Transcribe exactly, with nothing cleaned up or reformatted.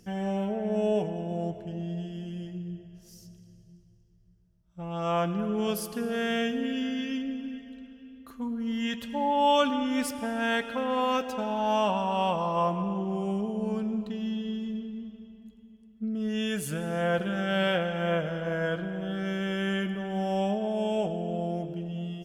Nobis Agnus Dei, qui tollis peccata mundi, miserere